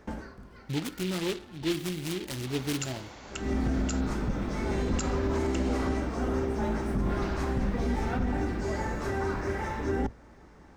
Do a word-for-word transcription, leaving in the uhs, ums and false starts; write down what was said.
Bukit Timah Road, Goldhill View and Rivervale Mall.